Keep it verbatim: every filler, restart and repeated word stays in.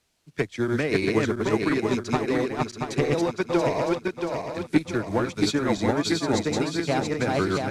Picture made was appropriately titled "Tale of the Dog," and featured one of the series' longest-sustaining cast members.